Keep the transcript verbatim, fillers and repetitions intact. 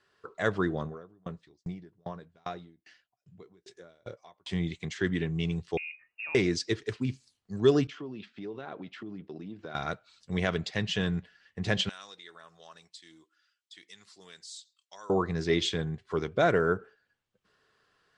for everyone, where everyone feels needed, wanted, valued, with, with uh, opportunity to contribute in meaningful ways. If, if we really truly feel that, we truly believe that, and we have intention, intentionality around wanting to, to influence our organization for the better,